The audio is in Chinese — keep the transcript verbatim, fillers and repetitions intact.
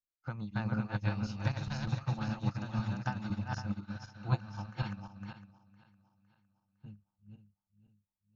和米饭混合在一起，但是就是喝完了也很有很淡的颜色，不会很好看。嗯嗯。